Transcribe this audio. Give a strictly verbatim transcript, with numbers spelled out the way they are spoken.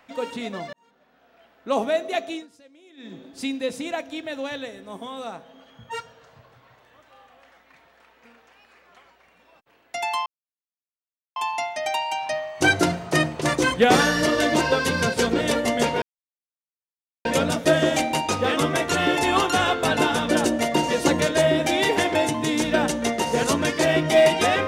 Cochino. Los vende a quince mil sin decir aquí me duele, no joda. Ya no me gusta mi canción, me perdió la fe, ya no me cree ni una palabra, piensa que le dije mentira, ya no me cree que ella es